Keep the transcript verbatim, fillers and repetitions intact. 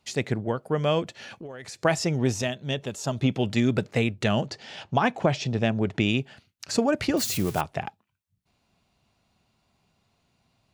they could work remote, or expressing resentment that some people do, but they don't. My question to them would be, so what appeals to you about that?